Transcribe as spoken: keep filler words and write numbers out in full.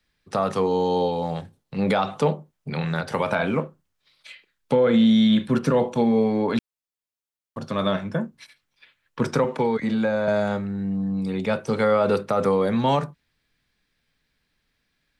Ho adottato un gatto, un trovatello. Poi purtroppo, fortunatamente, purtroppo il, ehm, il gatto che avevo adottato è morto.